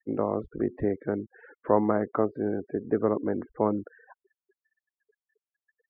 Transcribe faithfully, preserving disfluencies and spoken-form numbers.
dollars to be taken from my Consolidated Development Fund